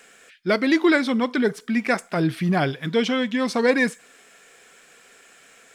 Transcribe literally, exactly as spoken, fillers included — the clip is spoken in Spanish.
La película eso no te lo explica hasta el final. Entonces yo lo que quiero saber es,